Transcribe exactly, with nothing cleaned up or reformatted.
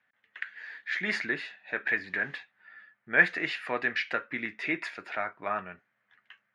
Schließlich, Herr Präsident, möchte ich vor dem Stabilitätsvertrag warnen.